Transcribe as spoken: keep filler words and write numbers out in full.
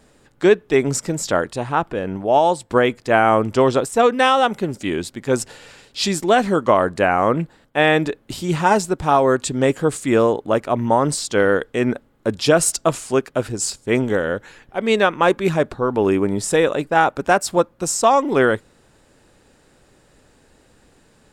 good things can start to happen. Walls break down, doors up. So now I'm confused because she's let her guard down, and he has the power to make her feel like a monster in a, just a flick of his finger. I mean, that might be hyperbole when you say it like that, but that's what the song lyric.